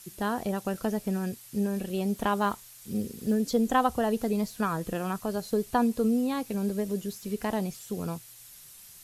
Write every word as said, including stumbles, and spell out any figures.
era qualcosa che non, non rientrava, non c'entrava con la vita di nessun altro, era una cosa soltanto mia che non dovevo giustificare a nessuno.